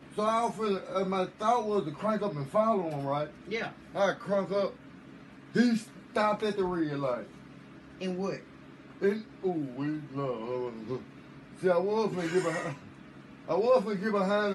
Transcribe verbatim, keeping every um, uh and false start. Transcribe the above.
So I don't feel, uh, my thought was to crank up and follow him, right? Yeah. I crank up. He stopped at the red light. And what? And, oh, we, no. See, I was finna get behind. I was finna get behind.